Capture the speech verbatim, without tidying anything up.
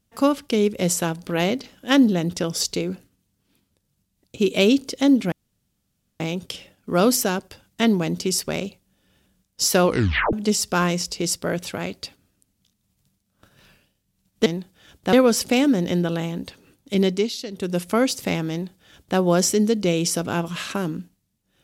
Yaakov gave Esav bread and lentil stew. He ate and drank, rose up, and went his way. So Esav despised his birthright. Then there was famine in the land, in addition to the first famine that was in the days of Abraham.